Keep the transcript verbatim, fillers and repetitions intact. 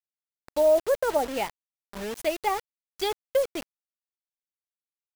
ବହୁତ ବଢ଼ିଆ। ମୁଁ ସେଇଟା ଯେତେ ଶୀଘ୍ର